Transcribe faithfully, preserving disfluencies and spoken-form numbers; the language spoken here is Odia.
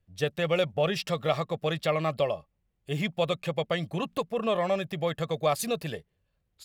ଯେତେବେଳେ ବରିଷ୍ଠ ଗ୍ରାହକ ପରିଚାଳନା ଦଳ ଏହି ପଦକ୍ଷେପ ପାଇଁ ଗୁରୁତ୍ୱପୂର୍ଣ୍ଣ ରଣନୀତି ବୈଠକକୁ ଆସିନଥିଲେ,